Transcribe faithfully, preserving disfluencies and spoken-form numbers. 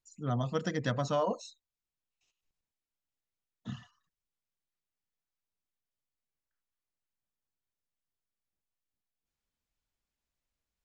La más fuerte que te ha pasado a vos.